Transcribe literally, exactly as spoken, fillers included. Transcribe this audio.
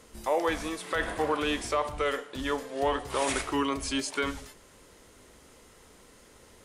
Always inspect for leaks after you've worked on the coolant system.